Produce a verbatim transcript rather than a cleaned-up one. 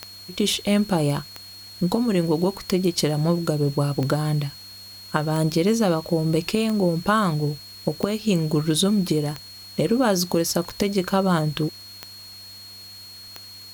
British Empire nk'omuringo gw'okutegyekeramu obugabe bwa Buganda. Abangereza bakombeka engo mpango okwehinguririza omugyera, leero bazikozesa kutegyeka abantu